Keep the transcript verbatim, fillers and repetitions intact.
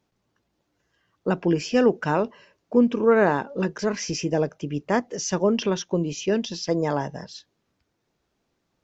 La policia local controlarà l'exercici de l'activitat segons les condicions assenyalades.